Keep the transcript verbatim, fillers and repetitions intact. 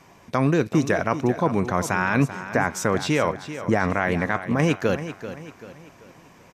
ต้องเลือกที่จะรับรู้ข้อมูลข่าวสารจากโซเชียลอย่างไรนะครับไม่ให้เกิด